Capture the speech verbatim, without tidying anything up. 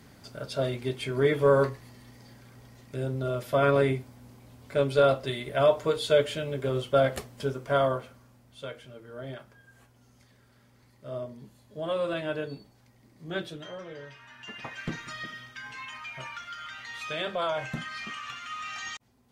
So that's how you get your reverb. Then uh, finally comes out the output section that goes back to the power section of your amp. Um, one other thing I didn't mention earlier, stand by.